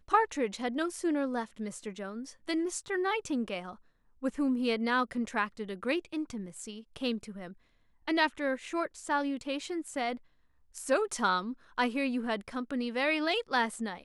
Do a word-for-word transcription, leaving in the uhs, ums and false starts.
Partridge had no sooner left Mister Jones than Mister Nightingale, with whom he had now contracted a great intimacy, came to him, and after a short salutation said, "So, Tom, I hear you had company very late last night.